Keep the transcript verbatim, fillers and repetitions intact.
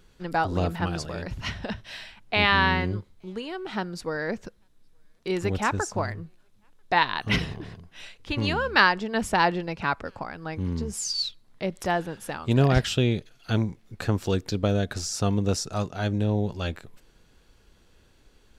about Love Liam Hemsworth. And mm-hmm. Liam Hemsworth is a What's Capricorn. Bad. Oh. Can hmm. you imagine a Sag and a Capricorn? Like, hmm. just, it doesn't sound You know, good. Actually, I'm conflicted by that because some of this, I, I know, like,